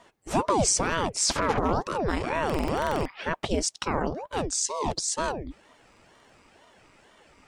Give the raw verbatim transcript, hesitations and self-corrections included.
Besides, for holding my own, happiest girl and sea of sun.